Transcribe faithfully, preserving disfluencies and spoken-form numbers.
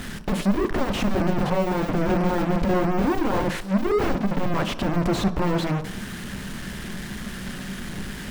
If you catch him in the hallway playing with your real life, you mightn't be much given to supposing.